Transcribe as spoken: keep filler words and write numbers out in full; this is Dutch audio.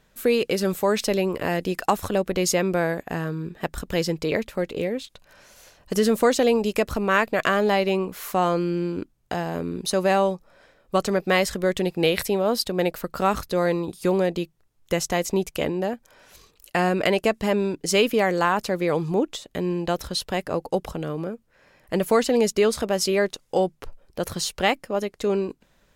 Free is een voorstelling uh, die ik afgelopen december um, heb gepresenteerd voor het eerst. Het is een voorstelling die ik heb gemaakt naar aanleiding van um, zowel wat er met mij is gebeurd toen ik negentien was. Toen ben ik verkracht door een jongen die ik destijds niet kende. Um, en ik heb hem zeven jaar later weer ontmoet en dat gesprek ook opgenomen. En de voorstelling is deels gebaseerd op dat gesprek wat ik toen